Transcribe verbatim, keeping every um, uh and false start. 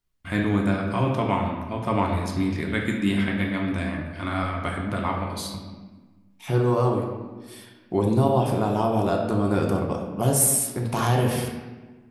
حلو ده. اه طبعا، اه طبعا يا زميلي، الراكت دي حاجة جامدة يعني، انا بحب العبها اصلا. حلو أوي. وننوع في الألعاب على قد ما نقدر بقى، بس أنت عارف